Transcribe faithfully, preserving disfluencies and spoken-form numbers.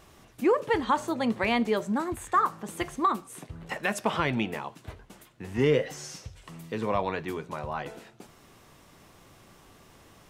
You've been hustling brand deals nonstop for six months. Th that's behind me now. This is what I want to do with my life.